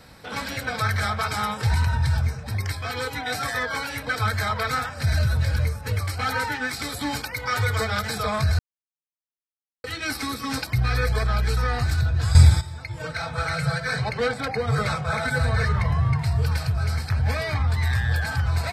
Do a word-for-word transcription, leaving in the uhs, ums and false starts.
Operation